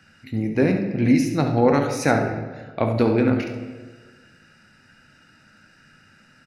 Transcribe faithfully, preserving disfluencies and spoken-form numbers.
Ніде ліс на горах сяє, а в долинах